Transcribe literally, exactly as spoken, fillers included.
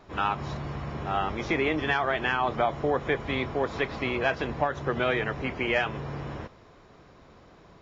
knots. Um, you see the engine out right now is about four fifty, four sixty. That's in parts per million, or P P M.